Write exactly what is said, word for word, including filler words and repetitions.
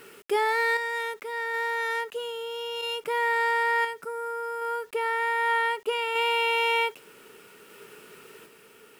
kaki kaku kakek.